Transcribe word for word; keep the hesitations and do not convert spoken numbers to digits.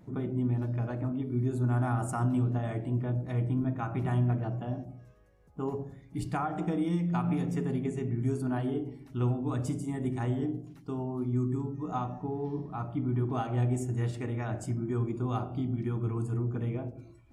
भाई इतनी मेहनत कर रहा है, क्योंकि वीडियोस बनाना आसान नहीं होता है, एडिटिंग का एडिटिंग में काफ़ी टाइम लग जाता है। तो स्टार्ट करिए, काफ़ी अच्छे तरीके से वीडियोस बनाइए, लोगों को अच्छी चीज़ें दिखाइए, तो यूट्यूब आपको आपकी वीडियो को आगे आगे सजेस्ट करेगा। अच्छी वीडियो होगी तो आपकी वीडियो ग्रो ज़रूर करेगा।